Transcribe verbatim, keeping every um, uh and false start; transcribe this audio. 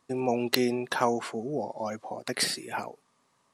在夢見舅父和外婆的時候